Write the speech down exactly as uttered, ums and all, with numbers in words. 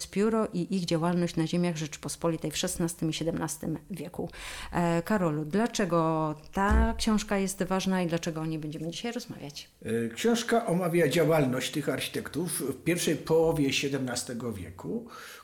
Pióro i ich działalność na ziemiach Rzeczypospolitej w szesnastym i siedemnastym wieku. E, Karolu, dlaczego ta książka jest ważna i dlaczego o niej będziemy dzisiaj rozmawiać? Książka omawia działalność tych architektów w pierwszej połowie siedemnastego wieku,